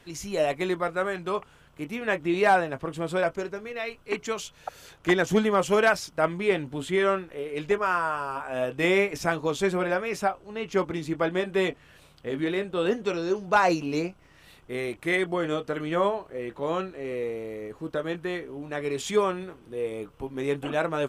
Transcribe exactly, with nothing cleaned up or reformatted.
policía de aquel departamento que tiene una actividad en las próximas horas, pero también hay hechos que en las últimas horas también pusieron eh, el tema eh, de San José sobre la mesa, un hecho principalmente eh, violento dentro de un baile eh, que, bueno, terminó eh, con eh, justamente una agresión eh, mediante un arma de